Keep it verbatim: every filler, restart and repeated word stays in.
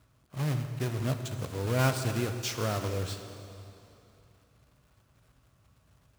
I am given up to the voracity of travelers.